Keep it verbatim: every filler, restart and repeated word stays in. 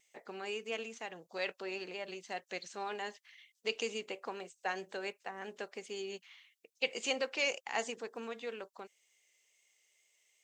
como de idealizar un cuerpo, de idealizar personas, de que si te comes tanto de tanto, que si... que Siento que así fue como yo lo conocí